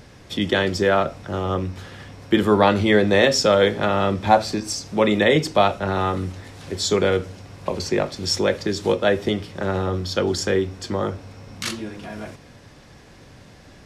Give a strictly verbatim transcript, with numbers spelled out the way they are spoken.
a few games out, um, bit of a run here and there. So um, perhaps it's what he needs, but um, it's sort of obviously up to the selectors what they think. Um, so we'll see tomorrow.